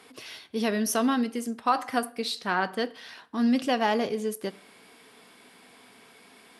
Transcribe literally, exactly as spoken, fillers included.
Ich habe im Sommer mit diesem Podcast gestartet und mittlerweile ist es der